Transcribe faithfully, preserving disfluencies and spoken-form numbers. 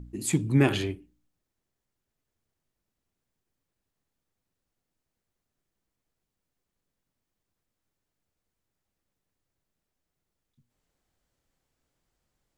submergé.